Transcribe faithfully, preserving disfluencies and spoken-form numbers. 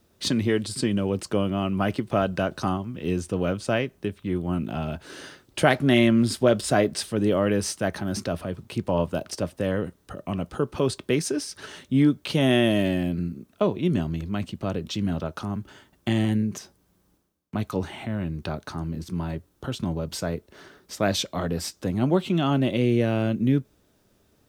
Here, just so you know what's going on, mikey pod dot com is the website. If you want uh, track names, websites for the artists, that kind of stuff, I keep all of that stuff there per, on a per post basis. You can, oh, email me, mikey pod at gmail dot com, and michael heron dot com is my personal website slash artist thing. I'm working on a uh, new